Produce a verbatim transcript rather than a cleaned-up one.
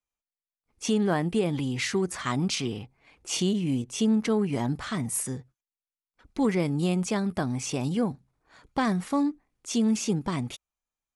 金銮殿里书残纸，其与荆州原判司。不忍拈将等闲用，半封经信半帖。